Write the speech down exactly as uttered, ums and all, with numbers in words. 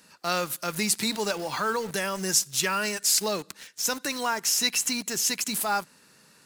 of, of these people that will hurtle down this giant slope, something like sixty to sixty-five